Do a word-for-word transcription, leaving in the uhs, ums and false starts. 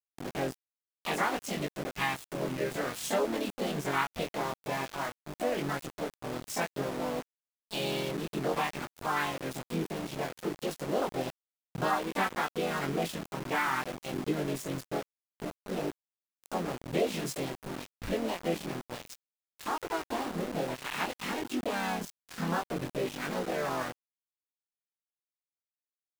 because as I've attended for the past four years, there are so many things that I pick up that are very much applicable in the secular world, and you can go back and apply it. There's a few things you got to tweak just a little bit, but we talk about being on a mission from God and, and doing these things, but you know, from a vision standpoint, putting that vision in place. Talk about that a little bit. Like, how, how did you guys come up with the vision? I know there are